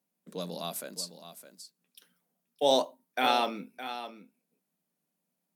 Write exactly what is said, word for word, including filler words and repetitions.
level offense. Level offense. Well, um, um,